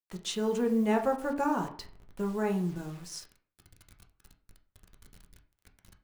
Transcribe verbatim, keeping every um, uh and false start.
The children never forgot the rainbows.